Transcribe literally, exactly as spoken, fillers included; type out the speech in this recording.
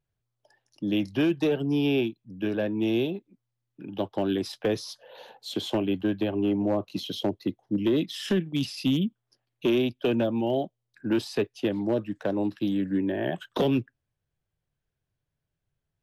Les deux derniers de l'année, donc en l'espèce, ce sont les deux derniers mois qui se sont écoulés. Celui-ci est étonnamment le septième mois du calendrier lunaire. Comme